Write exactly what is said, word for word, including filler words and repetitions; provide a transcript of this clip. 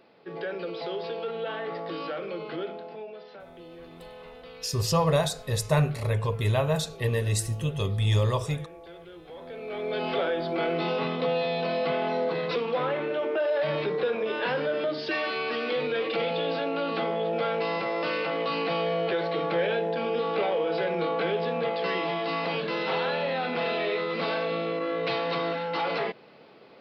Sus obras están recopiladas en el Instituto Biológico